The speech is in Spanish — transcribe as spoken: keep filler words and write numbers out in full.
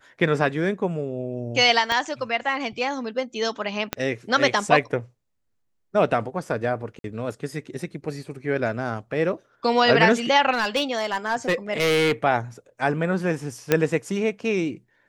que nos ayuden como... Que de la nada se convierta en Argentina en dos mil veintidós, por ejemplo. Ex- No, me tampoco. Exacto. No, tampoco hasta allá, porque no, es que ese, ese equipo sí surgió de la nada, pero Como el al menos Brasil que... de Ronaldinho, de la nada se se- convierte. Epa, al menos les- se les exige que